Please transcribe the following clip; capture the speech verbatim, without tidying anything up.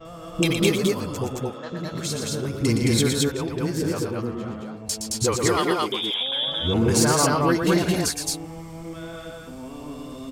Give me, give me, give me. User, don't miss out. So if you're don't miss out on great weekends.